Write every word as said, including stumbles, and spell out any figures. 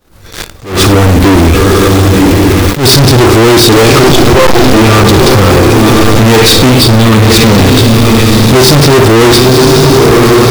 Verse one b. Listen to the voice that echoes beyond the time, and yet speaks in knowing his name. Listen to the voice